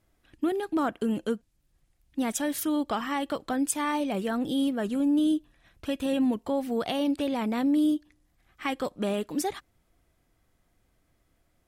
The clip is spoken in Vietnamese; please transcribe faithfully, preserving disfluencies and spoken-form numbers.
nuốt nước bọt ừng ực. Nhà Chol-su có hai cậu con trai là Young-i và Yoon-i, thuê thêm một cô vú em tên là Nami. Hai cậu bé cũng rất